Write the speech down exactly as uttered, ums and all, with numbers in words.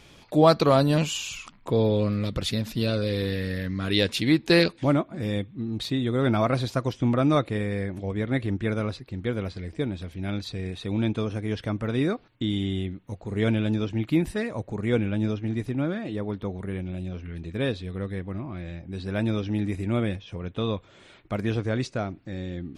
Cuatro años con la presidencia de María Chivite. Bueno, eh, sí, yo creo que Navarra se está acostumbrando a que gobierne quien pierde las, quien pierde las elecciones. Al final se, se unen todos aquellos que han perdido y ocurrió en el año dos mil quince, ocurrió en el año dos mil diecinueve y ha vuelto a ocurrir en el año dos mil veintitrés. Yo creo que, bueno, eh, desde el año dos mil diecinueve, sobre todo, el Partido Socialista eh,